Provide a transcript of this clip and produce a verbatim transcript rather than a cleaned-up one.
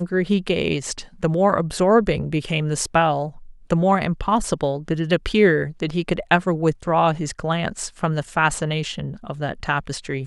The longer he gazed, the more absorbing became the spell, the more impossible did it appear that he could ever withdraw his glance from the fascination of that tapestry.